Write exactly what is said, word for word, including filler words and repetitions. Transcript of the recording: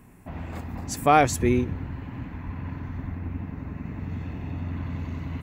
It's five speed.